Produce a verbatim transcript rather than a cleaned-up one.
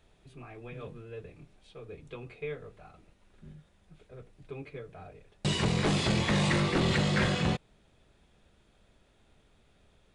It's my way mm. of living, so they don't care about it. Mm. Uh, don't care about it.